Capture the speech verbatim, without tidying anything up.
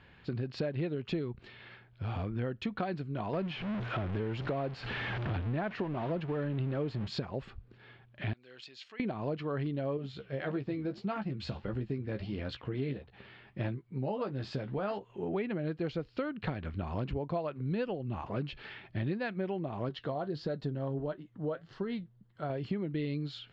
and had said hitherto, Uh, there are two kinds of knowledge. Uh, there's God's uh, natural knowledge, wherein he knows himself, and there's his free knowledge, where he knows everything that's not himself, everything that he has created. And Molinus said, well, wait a minute, there's a third kind of knowledge. We'll call it middle knowledge. And in that middle knowledge, God is said to know what what free uh, human beings,